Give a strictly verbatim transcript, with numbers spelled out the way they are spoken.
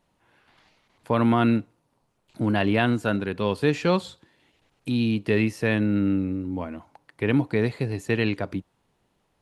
Forman una alianza entre todos ellos y te dicen, bueno, queremos que dejes de ser el capitán